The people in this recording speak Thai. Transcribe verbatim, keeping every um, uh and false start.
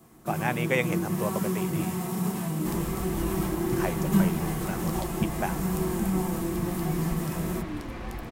ก่อนหน้านี้ก็ยังเห็นทำตัวปกติดีใครจะไปรู้นะว่าเขาคิดแบบ